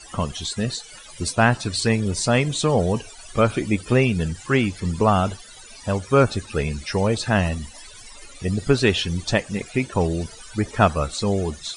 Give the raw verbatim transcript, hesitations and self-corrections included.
consciousness was that of seeing the same sword, perfectly clean and free from blood, held vertically in Troy's hand, in the position technically called recover swords.